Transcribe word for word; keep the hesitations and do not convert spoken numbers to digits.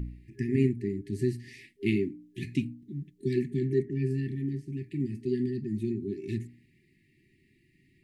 Exactamente. Entonces, eh, ¿cuál, cuál de todas esas ramas es la que más te llama la atención?